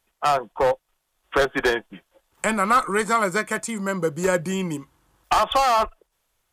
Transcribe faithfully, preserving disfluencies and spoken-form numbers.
anko presidency. And I'm not regional executive member be a dean. As far as